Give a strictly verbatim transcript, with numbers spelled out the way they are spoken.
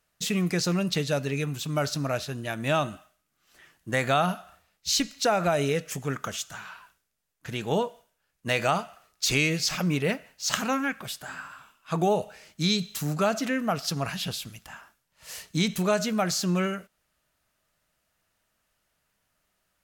예수님께서는 제자들에게 무슨 말씀을 하셨냐면 내가 십자가에 죽을 것이다. 그리고 내가 제삼 일에 살아날 것이다 하고 이 두 가지를 말씀을 하셨습니다. 이 두 가지 말씀을